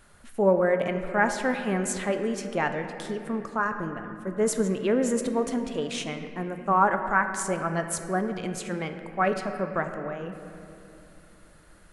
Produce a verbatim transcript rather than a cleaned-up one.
forward and pressed her hands tightly together to keep from clapping them, for this was an irresistible temptation, and the thought of practicing on that splendid instrument quite took her breath away.